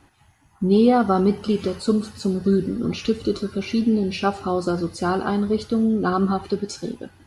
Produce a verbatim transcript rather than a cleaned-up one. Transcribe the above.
Neher war Mitglied der Zunft zum Rüden und stiftete verschiedenen Schaffhauser Sozialeinrichtungen namhafte Beträge.